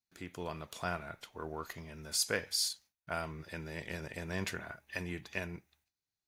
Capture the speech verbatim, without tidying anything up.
people on the planet were working in this space, um, in the in, in the internet, and you and